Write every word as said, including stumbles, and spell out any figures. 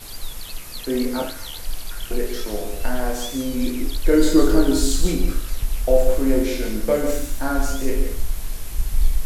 the literal as he goes through a kind of sweep of creation, both as it